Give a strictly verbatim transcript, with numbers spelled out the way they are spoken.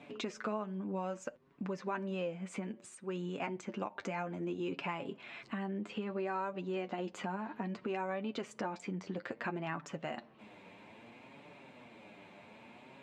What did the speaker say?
Just gone was was one year since we entered lockdown in the U K, and here we are a year later, and we are only just starting to look at coming out of it.